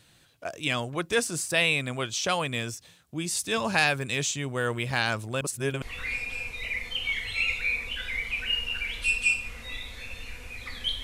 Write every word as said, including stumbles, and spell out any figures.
uh, you know, what this is saying and what it's showing is we still have an issue where we have limited.